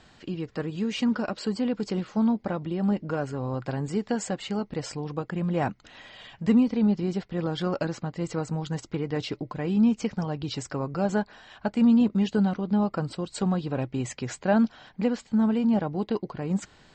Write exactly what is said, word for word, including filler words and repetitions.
и Виктор Ющенко обсудили по телефону проблемы газового транзита, сообщила пресс-служба Кремля. Дмитрий Медведев предложил рассмотреть возможность передачи Украине технологического газа от имени Международного консорциума европейских стран для восстановления работы украинского